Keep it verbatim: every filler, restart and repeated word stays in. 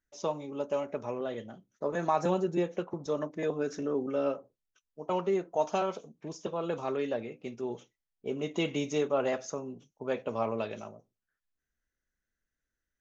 Song এগুলা তেমন একটা ভালো লাগে না, তবে মাঝে মাঝে দুই একটা খুব জনপ্রিয় হয়েছিল, ওগুলা মোটামুটি কথা বুঝতে পারলে ভালোই লাগে, কিন্তু এমনিতে ডিজে বা র‍্যাপ সং খুব একটা ভালো লাগে না আমার।